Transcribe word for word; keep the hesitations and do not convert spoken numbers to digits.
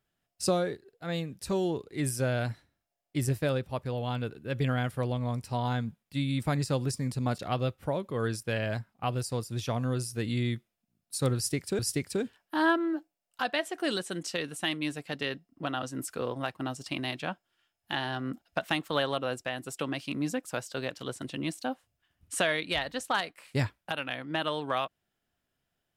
So, I mean, Tool is a, is a fairly popular one. They've been around for a long, long time. Do you find yourself listening to much other prog, or is there other sorts of genres that you sort of stick to? Stick to? Um, I basically listened to the same music I did when I was in school, like when I was a teenager. Um, but thankfully, a lot of those bands are still making music, so I still get to listen to new stuff. So, yeah, just like, yeah. I don't know, metal, rock.